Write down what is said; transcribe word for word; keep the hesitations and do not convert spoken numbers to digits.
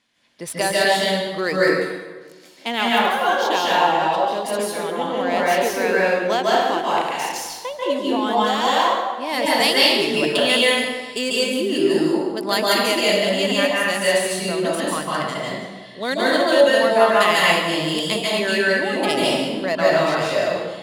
Discussion, Discussion group. group. And our, and our final shout-out goes to Rhonda Morris, who wrote Love the Podcast. Thank, thank you, Rhonda. Yes, yes thank, thank you. you. And if, if you would like, like to get immediate access to bonus content, learn a little bit more about Maggie, and hear your name read on our show,